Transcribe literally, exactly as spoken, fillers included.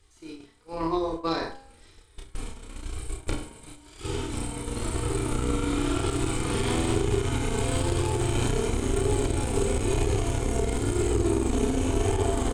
See, cornhole butt.